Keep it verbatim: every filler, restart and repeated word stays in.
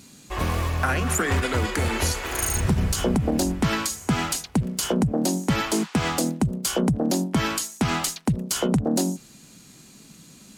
I ain't afraid of no ghosts.